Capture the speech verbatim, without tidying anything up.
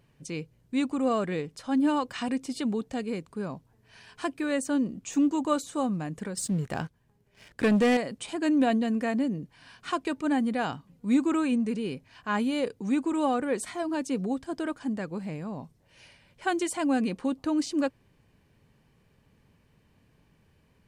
위구르어를 전혀 가르치지 못하게 했고요. 학교에선 중국어 수업만 들었습니다. 그런데 최근 몇 년간은 학교뿐 아니라 위구르인들이 아예 위구르어를 사용하지 못하도록 한다고 해요. 현지 상황이 보통 심각